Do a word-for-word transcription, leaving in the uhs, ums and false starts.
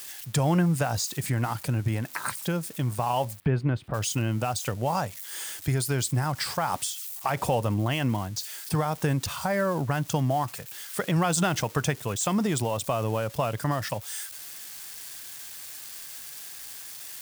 Don't invest if you're not going to be an active, involved business person and investor. Why? Because there's now traps, I call them landmines, throughout the entire rental market, for, in residential particularly. Some of these laws, by the way, apply to commercial.